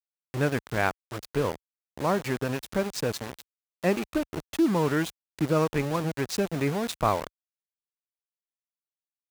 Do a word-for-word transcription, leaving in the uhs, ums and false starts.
Another craft was built, larger than its predecessors, and equipped with two motors developing one hundred seventy horsepower.